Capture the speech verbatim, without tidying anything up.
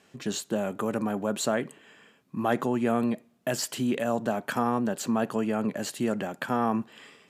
just uh, go to my website, michael young s t l dot com. That's michael young s t l dot com.